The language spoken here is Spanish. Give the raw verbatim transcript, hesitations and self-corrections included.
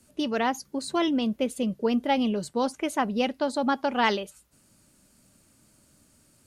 insectívoras usualmente se encuentran en los bosques abiertos o matorrales.